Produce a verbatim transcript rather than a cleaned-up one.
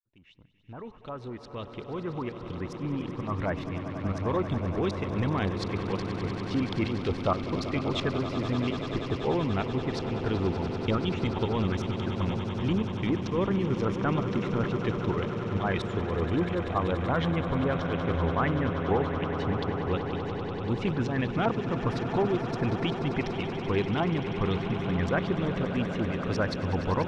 На рух вказують складки одягу, як у традиційній іконографії. На зворотньому боці немає вузьких хвостиків, тільки рік достатку, стимул щедрості землі під типовим наркутівським тризубом. Іонічні колони на сніжному тлі відтворені за зразками античної архітектури. Мають суворий вигляд, але враження полягшує чергування двох відтінків блакиті. В усіх дизайнах нарбута прослідковується синтетичний підхід, поєднання та переосмислення західної традиції від козацького бароко